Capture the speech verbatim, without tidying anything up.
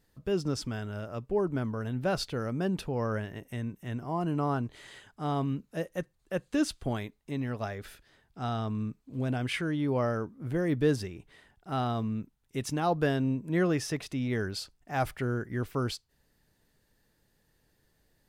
a businessman, a, a board member, an investor, a mentor, and and, and on and on. Um, at at this point in your life, um, when I'm sure you are very busy, um, it's now been nearly sixty years after your first